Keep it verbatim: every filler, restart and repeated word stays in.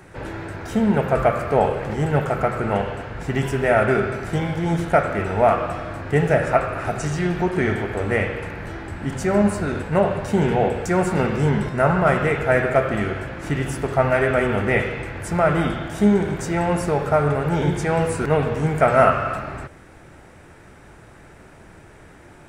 金の価格と銀の価格の比率である金銀比価っていうのは現在はちじゅうごということで、いちオンスの金をいちオンスの銀何枚で買えるかという比率と考えればいいので、つまり金いちオンスを買うのにいちオンスの銀貨が